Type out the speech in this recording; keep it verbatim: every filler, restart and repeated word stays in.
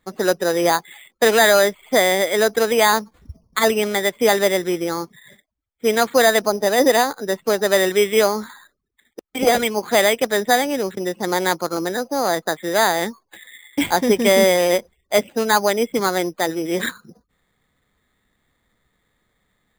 el otro día. Pero claro, es eh, el otro día alguien me decía al ver el vídeo, si no fuera de Pontevedra, después de ver el vídeo, diría a mi mujer, hay que pensar en ir un fin de semana por lo menos a esta ciudad, ¿eh? Así que es una buenísima venta el vídeo.